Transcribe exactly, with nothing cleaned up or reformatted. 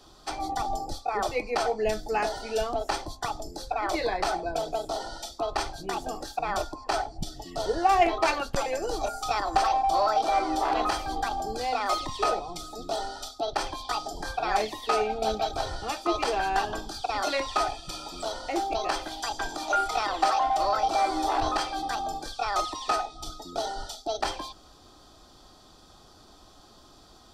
Ou te gen problem flatulence. Qui est là ici, là, il parle de tolérance. Là, c'est un antiviral efficace.